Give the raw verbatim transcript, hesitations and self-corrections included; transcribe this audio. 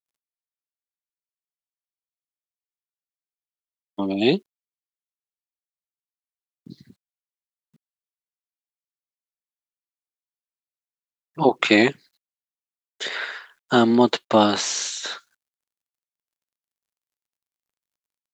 Ouais. OK. Un mot de passe.